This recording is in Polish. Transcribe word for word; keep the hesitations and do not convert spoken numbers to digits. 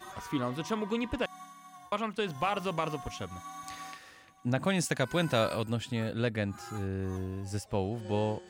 z chwilą, to czemu go nie pytać? Uważam, że to jest bardzo, bardzo potrzebne. Na koniec taka puenta odnośnie legend yy, zespołów, bo